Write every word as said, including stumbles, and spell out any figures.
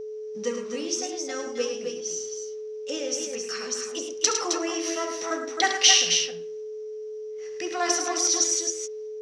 The reason no babies is because it took away from production. People are supposed to